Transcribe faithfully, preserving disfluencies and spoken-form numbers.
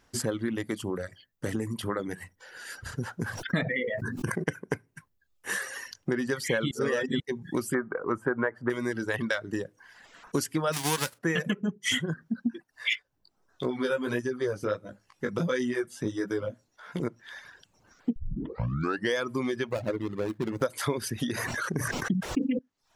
Salary लेके छोड़ा है, पहले नहीं छोड़ा मैंने। अरे यार मेरी जब सैलरी आई उससे उससे नेक्स्ट डे मैंने रिजाइन डाल दिया। उसके बाद वो रखते हैं तो मेरा मैनेजर भी हंस रहा था, कहता भाई ये सही है तेरा। मैं यार तू मुझे बाहर मिल भाई फिर बताता हूँ सही है।